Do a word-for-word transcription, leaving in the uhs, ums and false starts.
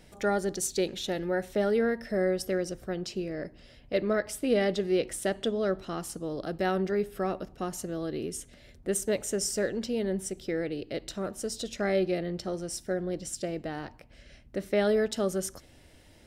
draws a distinction. Where failure occurs, there is a frontier. It marks the edge of the acceptable or possible, a boundary fraught with possibilities. This mixes certainty and insecurity. It taunts us to try again and tells us firmly to stay back. The failure tells us